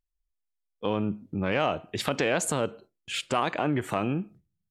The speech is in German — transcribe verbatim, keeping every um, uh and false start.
Und naja, ich fand, der erste hat stark angefangen,